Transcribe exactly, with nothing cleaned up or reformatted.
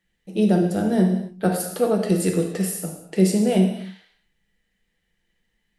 이 남자는 랍스터가 되지 못했어. 대신에